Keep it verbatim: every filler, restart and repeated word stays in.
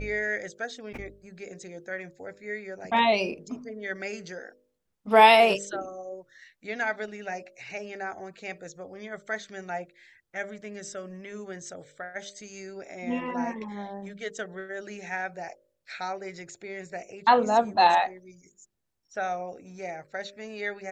year, especially when you you get into your third and fourth year, you're like right. deep in your major. Right. And so you're not really like hanging out on campus. But when you're a freshman, like everything is so new and so fresh to you. And yeah. like you get to really have that college experience, that H B C U I love that. Experience. So yeah, freshman year, we